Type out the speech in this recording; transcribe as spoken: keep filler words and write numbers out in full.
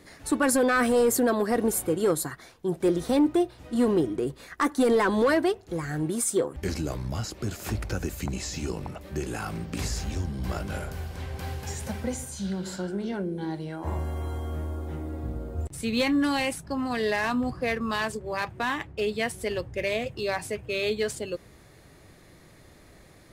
Su personaje es una mujer misteriosa, inteligente y humilde, a quien la mueve la ambición. Es la más perfecta definición de la ambición humana. Está precioso, es millonario. Si bien no es como la mujer más guapa, ella se lo cree y hace que ellos se lo